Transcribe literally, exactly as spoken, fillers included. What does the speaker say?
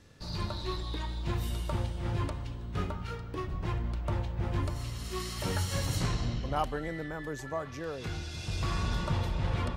We'll now bring in the members of our jury.